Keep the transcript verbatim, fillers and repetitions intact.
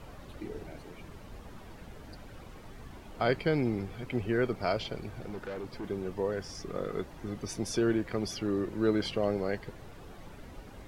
to the organization. I can I can hear the passion and the gratitude in your voice. Uh, the, the sincerity comes through really strong, Mike.